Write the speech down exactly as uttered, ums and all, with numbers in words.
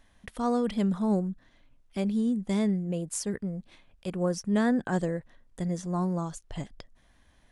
followed him home, and he then made certain it was none other than his long-lost pet.